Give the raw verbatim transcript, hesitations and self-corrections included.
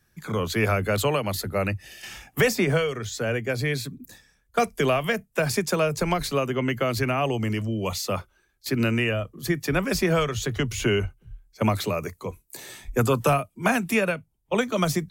mikro siihen aikaan edes olemassakaan, niin vesihöyryssä, eli siis kattilaan vettä, sit sä laitat sen maksilaatikon, mikä on siinä alumiinivuuassa sinne niin, ja sit siinä vesihöyryssä kypsyy se maksilaatikko. Ja tota, mä en tiedä, olinko mä sit